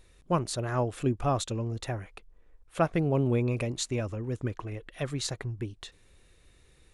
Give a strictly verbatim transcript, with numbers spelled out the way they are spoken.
Once an owl flew past along the Terek, flapping one wing against the other rhythmically at every second beat.